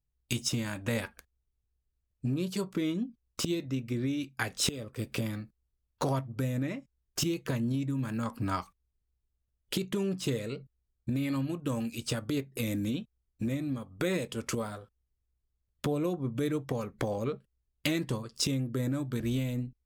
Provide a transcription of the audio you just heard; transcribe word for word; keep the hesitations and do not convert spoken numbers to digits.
i ceng adek. Ngico piny tye digri acel keken. Kot bene tye ka nyido manok nok. Ki tung cel, nino mudong i cabit eni nen maber tutwal. Polo bebedo pol pol, ento ceng bene obedo ryeny.